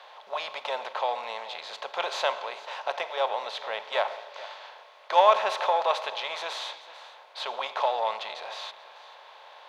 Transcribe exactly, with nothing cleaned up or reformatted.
we begin to call on the name of Jesus. To put it simply, I think we have it on the screen. Yeah. God has called us to Jesus, so we call on Jesus.